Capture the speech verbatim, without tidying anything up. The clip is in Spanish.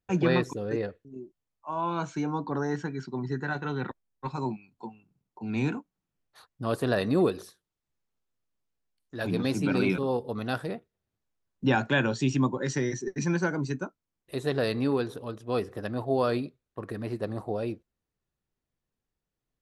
Ay, ya me Pues acordé. todavía. Oh, sí, ya me acordé de esa que su camiseta era creo que roja con, con, con negro. No, esa es la de Newells, la Uy, que no estoy Messi le perdido. hizo homenaje. Ya, claro, sí, sí me acuerdo. ¿Ese, ese, ese no es la camiseta? Esa es la de Newell's Old Boys, que también jugó ahí, porque Messi también jugó ahí.